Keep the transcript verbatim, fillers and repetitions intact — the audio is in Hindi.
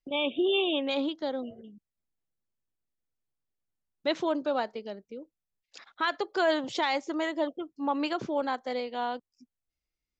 नहीं नहीं करूंगी। मैं फोन पे बातें करती हूँ। हाँ तो कर, शायद से मेरे घर से मम्मी का फोन आता रहेगा।